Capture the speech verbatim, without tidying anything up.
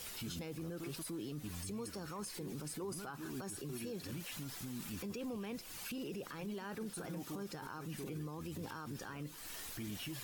so schnell wie möglich zu ihm. Sie musste herausfinden, was los war, was ihm fehlte. In dem Moment fiel ihr die Einladung zu einem Polterabend für den morgigen Abend ein.